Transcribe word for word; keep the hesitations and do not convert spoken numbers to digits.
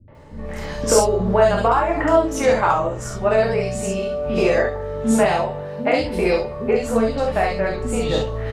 So when a buyer comes to your house, whatever they see, hear, smell, and feel, it's going to affect their decision.